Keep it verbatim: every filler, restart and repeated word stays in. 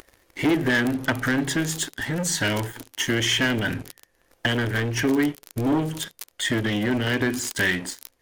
He then apprenticed himself to a shaman and eventually moved to the United States.